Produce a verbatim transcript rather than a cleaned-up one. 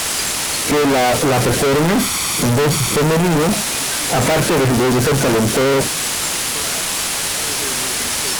que la, la reforma de femenino, aparte de, de ser talentoso,